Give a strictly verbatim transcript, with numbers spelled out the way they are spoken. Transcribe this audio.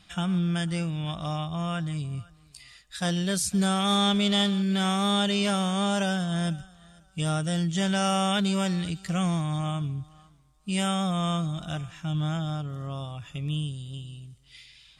محمد وآله خلصنا من النار يا رب يا ذا الجلال والإكرام يا أرحم الراحمين.